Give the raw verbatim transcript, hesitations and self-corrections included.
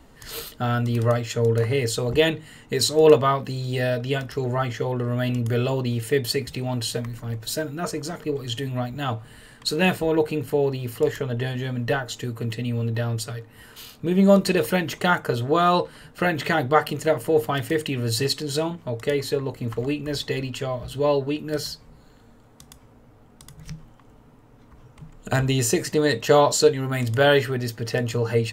and the right shoulder here. So again, it's all about the uh, the actual right shoulder remaining below the fib sixty-one to seventy-five percent, and that's exactly what it's doing right now. So therefore, looking for the flush on the German DAX to continue on the downside. Moving on to the French C A C as well. French C A C back into that four five fifty resistance zone. Okay, so looking for weakness. Daily chart as well, weakness. And the sixty minute chart certainly remains bearish with this potential H